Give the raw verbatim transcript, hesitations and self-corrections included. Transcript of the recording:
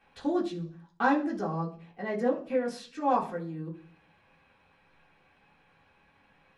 Told you, I'm the dog, and I don't care a straw for you.